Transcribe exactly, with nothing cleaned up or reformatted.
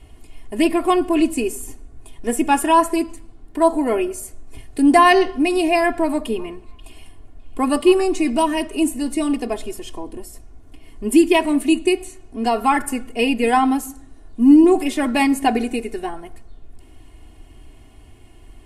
dhe i kërkon policisë dhe sipas rastit prokurorisë të ndalë me një herë provokimin. Provokimin që i bëhet institucionit të Bashkisë së Shkodrës. Nxitja e konfliktit nga varësit e Edi Ramës nuk i shërben stabilitetit të vendit.